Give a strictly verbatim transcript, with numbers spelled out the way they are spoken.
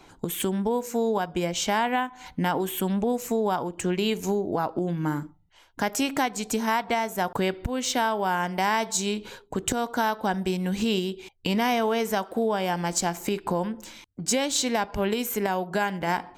usumbufu wa biashara na usumbufu wa utulivu wa umma. Katika jitihada za kuepusha waandaaji kutoka kwa mbinu hii inayoweza kuwa ya machafiko, jeshi la polisi la Uganda